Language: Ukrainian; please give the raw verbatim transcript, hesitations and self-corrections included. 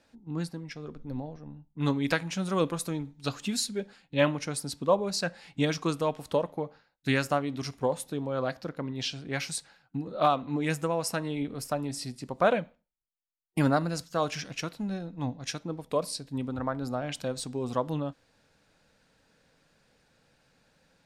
ми з ним нічого зробити не можемо. Ну, і так нічого не зробили, просто він захотів собі, я йому щось не сподобався, і я ж коли здавав повторку, то я здав її дуже просто, і моя лекторка мені ще, я щось, а, я здавав останні, останні всі ці папери, і вона мене запитала, а чого ти не, ну, а чого ти не повторці, ти ніби нормально знаєш, та все було зроблено.